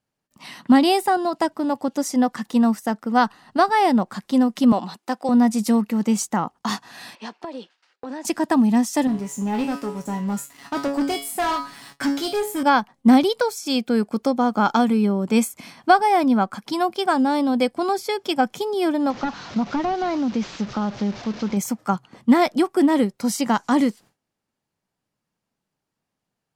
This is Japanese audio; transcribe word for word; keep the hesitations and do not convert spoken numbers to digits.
マリエさんのお宅の今年の柿の不作は我が家の柿の木も全く同じ状況でした。あ、やっぱり同じ方もいらっしゃるんですね。ありがとうございます。あと小鉄さん、柿ですがなり年という言葉があるようです。我が家には柿の木がないのでこの周期が木によるのかわからないのですが、ということで、そっかな、良くなる年がある